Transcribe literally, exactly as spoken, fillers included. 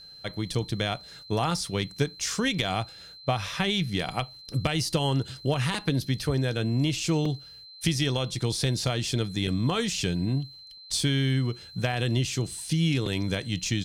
like we talked about last week, that trigger behavior based on what happens between that initial physiological sensation of the emotion to that initial feeling that you choose